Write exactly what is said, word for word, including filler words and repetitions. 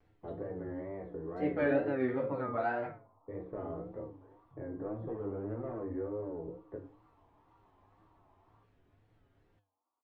a tener eso. Y vaina. Sí, pero te digo porque para... Exacto. Entonces yo le dije, no, yo...